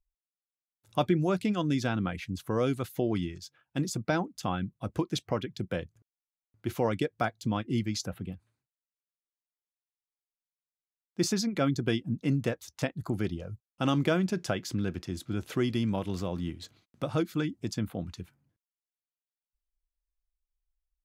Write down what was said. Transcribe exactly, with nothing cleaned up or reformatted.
I've been working on these animations for over four years, and it's about time I put this project to bed before I get back to my E V stuff again. This isn't going to be an in-depth technical video, and I'm going to take some liberties with the three D models I'll use, but hopefully it's informative.